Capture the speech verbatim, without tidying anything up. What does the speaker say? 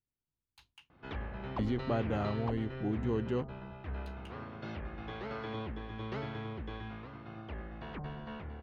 Ìyípadà àwọn ipò ojú ọjọ́.